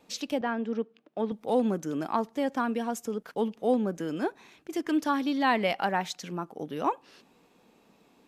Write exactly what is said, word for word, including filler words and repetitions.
eşlik eden durup olup olmadığını, altta yatan bir hastalık olup olmadığını bir takım tahlillerle araştırmak oluyor.